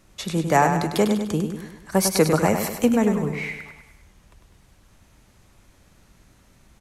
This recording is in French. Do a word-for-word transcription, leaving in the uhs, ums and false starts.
chez les dames de qualité, reste bref et malheureux.